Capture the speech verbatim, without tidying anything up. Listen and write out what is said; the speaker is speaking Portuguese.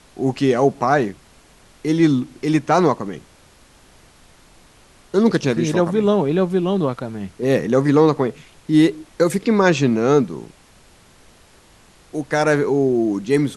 o que é o pai, ele, ele tá no Aquaman. Eu nunca tinha visto. Ele é o vilão, ele é o vilão do Aquaman. É, ele é o vilão do Aquaman. E eu fico imaginando o cara, o James